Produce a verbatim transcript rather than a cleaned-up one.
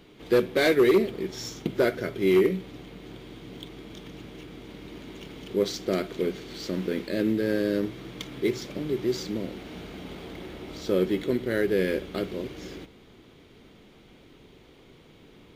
The battery is stuck up here. Was stuck with something, and um, it's only this small. So if you compare the iPod